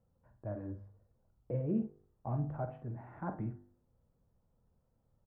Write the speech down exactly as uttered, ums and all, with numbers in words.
that is A, untouched and happy,